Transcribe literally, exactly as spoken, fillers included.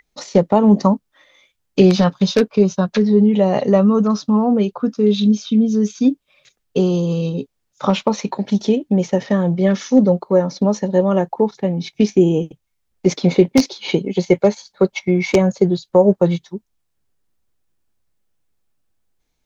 il y a pas longtemps. Et j'ai l'impression que c'est un peu devenu la, la mode en ce moment. Mais écoute, euh, je m'y suis mise aussi. Et franchement, c'est compliqué, mais ça fait un bien fou. Donc, ouais, en ce moment, c'est vraiment la course, la muscu, c'est c'est ce qui me fait le plus kiffer. Je sais pas si toi, tu fais un de ces deux sports ou pas du tout.